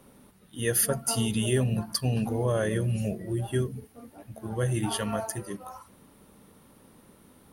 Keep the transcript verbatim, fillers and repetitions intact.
yafatiriye umutungo wayo mu buryo bwubahirije amategeko